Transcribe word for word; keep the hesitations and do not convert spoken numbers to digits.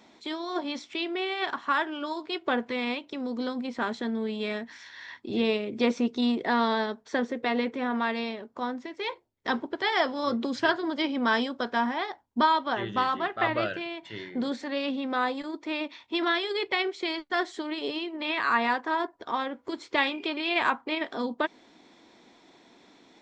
जो हिस्ट्री में हर लोग ही पढ़ते हैं कि मुगलों की शासन हुई है। ये जैसे कि अ, सबसे पहले थे हमारे कौन से थे? आपको पता है वो दूसरा तो मुझे हुमायूं पता है। बाबर, जी, जी, जी, बाबर पहले बाबर, थे, जी। दूसरे हुमायूं थे। हुमायूं के टाइम शेरशाह सूरी ने आया था और कुछ टाइम के लिए अपने ऊपर